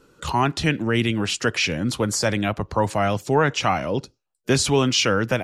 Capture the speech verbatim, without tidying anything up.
content rating restrictions when setting up a profile for a child. This will ensure that